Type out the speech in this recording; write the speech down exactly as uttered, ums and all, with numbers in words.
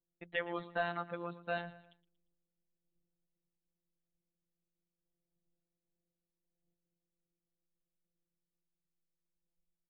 ¿Qué te gusta? ¿No te gusta?